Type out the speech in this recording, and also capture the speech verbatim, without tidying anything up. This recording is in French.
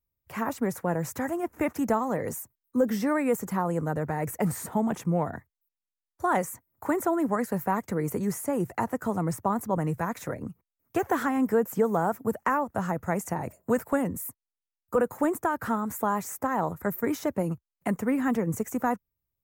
Cashmere sweater starting at fifty dollars. Luxurious Italian leather bags, and so much more. Plus, Quince only works with factories that use safe, ethical, and responsible manufacturing. Get the high-end goods you'll love without the high price tag with Quince. Go to quince.com slash style for free shipping and three sixty-five